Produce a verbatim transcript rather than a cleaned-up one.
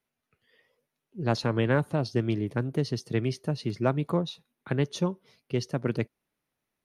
Las amenazas de militantes extremistas islámicos han hecho que esta protección